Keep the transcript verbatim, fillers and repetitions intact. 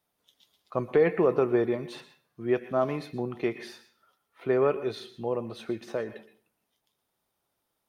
Compared to other variants, Vietnamese mooncakes flavor is more on the sweet side.